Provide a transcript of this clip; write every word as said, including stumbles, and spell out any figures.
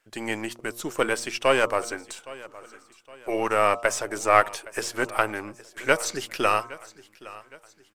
Dinge nicht mehr zuverlässig steuerbar sind. Oder besser gesagt, es wird einem plötzlich klar,